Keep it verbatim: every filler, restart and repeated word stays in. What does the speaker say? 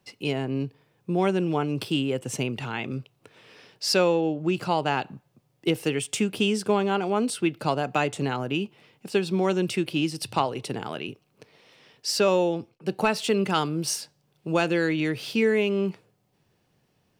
in more than one key at the same time. So we call that, if there's two keys going on at once, we'd call that bitonality. If there's more than two keys, it's polytonality. So the question comes whether you're hearing